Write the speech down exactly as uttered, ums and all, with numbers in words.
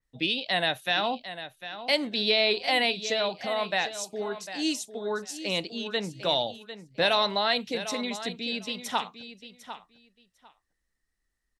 B, N F L, N F L, N B A, N H L, combat sports, esports, and even golf. BetOnline continues to be the top